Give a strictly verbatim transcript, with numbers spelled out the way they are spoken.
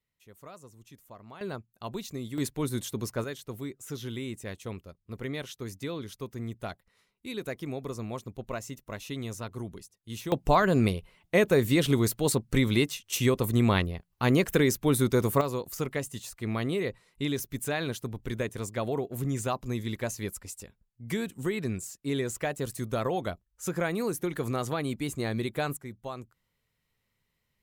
Фраза звучит формально. Обычно ее используют, чтобы сказать, что вы сожалеете о чем-то. Например, что сделали что-то не так. Или таким образом можно попросить прощения за грубость. Еще pardon me — это вежливый способ привлечь чье-то внимание. А некоторые используют эту фразу в саркастической манере или специально, чтобы придать разговору внезапной великосветскости. Good riddance или «С катертью дорога» сохранилась только в названии песни американской панк